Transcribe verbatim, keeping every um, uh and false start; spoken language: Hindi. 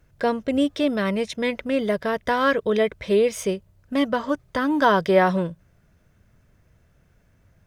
कंपनी के मैनेजमेंट में लगातार उलट फेर से मैं बहुत तंग आ गया हूँ।